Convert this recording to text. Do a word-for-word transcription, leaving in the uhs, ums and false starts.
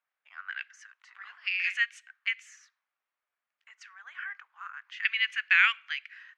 on that episode too. Really? Because it's it's it's really hard to watch. I mean, it's about like